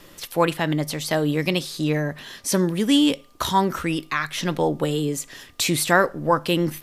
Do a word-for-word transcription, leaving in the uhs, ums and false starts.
forty-five minutes or so, you're going to hear some really concrete, actionable ways to start working